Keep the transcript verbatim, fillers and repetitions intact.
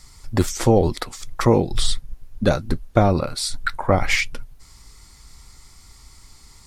The fault of trolls that the palace crashed.